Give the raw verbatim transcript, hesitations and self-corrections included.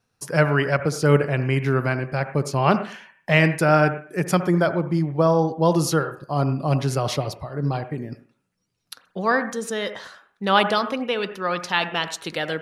every episode and major event Impact puts on. And uh, it's something that would be well well deserved on, on Giselle Shaw's part, in my opinion. Or does it... No, I don't think they would throw a tag match together